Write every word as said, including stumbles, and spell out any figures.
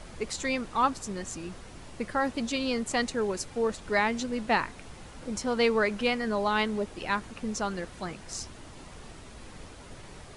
extreme obstinacy, the Carthaginian center was forced gradually back, until they were again in a line with the Africans on their flanks.